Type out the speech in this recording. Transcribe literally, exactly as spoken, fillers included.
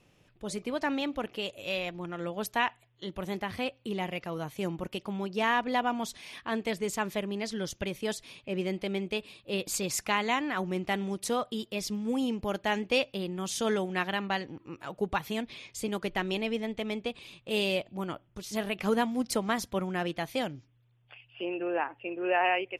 Positivo también porque, eh, bueno, luego está el porcentaje y la recaudación, porque como ya hablábamos antes de San Fermines, los precios evidentemente eh, se escalan, aumentan mucho y es muy importante eh, no solo una gran val- ocupación, sino que también evidentemente, eh, bueno, pues se recauda mucho más por una habitación. Sin duda, sin duda hay que